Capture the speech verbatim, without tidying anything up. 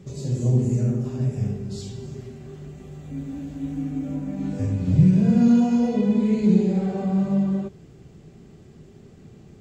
To know here I am this morning. And here we are.